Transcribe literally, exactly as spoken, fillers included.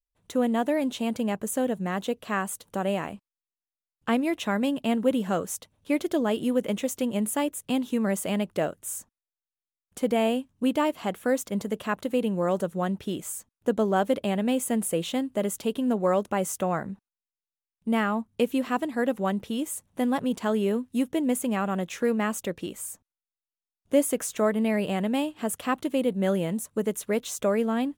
to another enchanting episode of Magic Cast dot A I. I'm your charming and witty host, here to delight you with interesting insights and humorous anecdotes. Today, we dive headfirst into the captivating world of One Piece, the beloved anime sensation that is taking the world by storm. Now, if you haven't heard of One Piece, then let me tell you, you've been missing out on a true masterpiece. This extraordinary anime has captivated millions with its rich storyline,